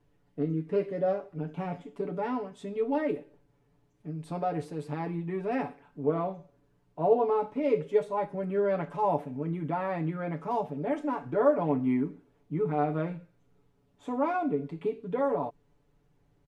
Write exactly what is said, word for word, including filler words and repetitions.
and you pick it up and attach it to the balance and you weigh it. And somebody says, how do you do that? Well, all of my pigs, just like when you're in a coffin, when you die and you're in a coffin, there's not dirt on you. You have a surrounding to keep the dirt off.